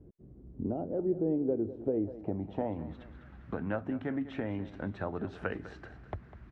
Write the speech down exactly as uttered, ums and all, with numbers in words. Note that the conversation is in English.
Not everything that is faced can be changed, but nothing can be changed until it is faced.